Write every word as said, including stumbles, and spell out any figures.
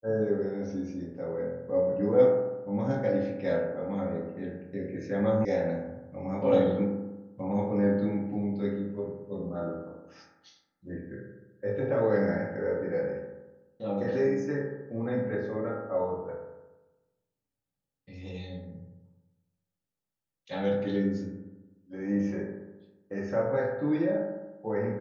Eh, bueno, sí, sí, está bueno. Vamos, yo voy a- vamos a calificar, vamos a ver, el, el que sea más gana. Vamos a ponerte Órale. un, vamos a ponerte un punto aquí por, por malo. ¿Viste? Este está bueno, ¿eh? Te voy a tirar este. A ¿Qué ver. le dice una impresora a otra? eh, a ver qué le dice. Le dice, ¿esa hoja es tuya o es